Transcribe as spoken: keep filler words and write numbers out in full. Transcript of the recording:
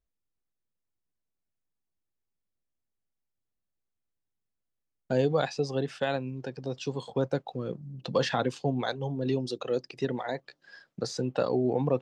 هيبقى احساس غريب فعلا ان انت كده تشوف اخواتك ومتبقاش عارفهم مع انهم ليهم ذكريات كتير معاك، بس انت او عمرك